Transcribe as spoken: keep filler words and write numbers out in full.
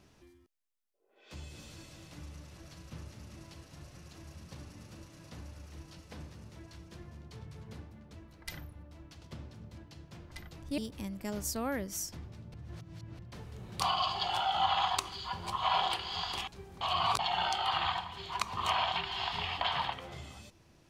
Ankylosaurus.